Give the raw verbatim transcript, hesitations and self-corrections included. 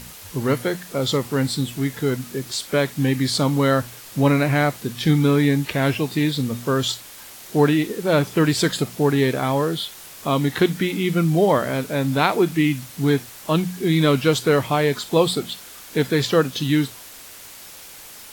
horrific. Uh, so, for instance, we could expect maybe somewhere one and a half to two million casualties in the first forty, uh, thirty-six to forty-eight hours. Um, it could be even more, and, and that would be with un, you know just their high explosives. If they started to use